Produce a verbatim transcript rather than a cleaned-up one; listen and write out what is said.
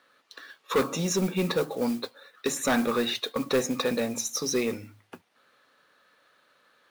Vor diesem Hintergrund ist sein Bericht und dessen Tendenz zu sehen.